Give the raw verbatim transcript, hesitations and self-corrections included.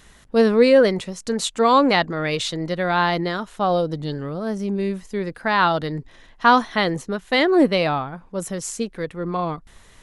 With real interest and strong admiration did her eye now follow the general as he moved through the crowd, and "How handsome a family they are," was her secret remark.